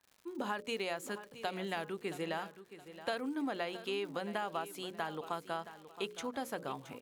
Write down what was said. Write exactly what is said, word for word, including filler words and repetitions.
بھارتی ریاست تمل ناڈو کے ضلع تروونملائی کے وندا واسی تعلقہ کا ایک چھوٹا سا گاؤں ہے۔